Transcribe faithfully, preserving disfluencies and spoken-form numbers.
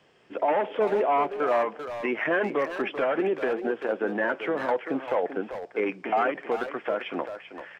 He's also the author of The Handbook for Starting a Business as a Natural Health Consultant, a Guide for the Professional.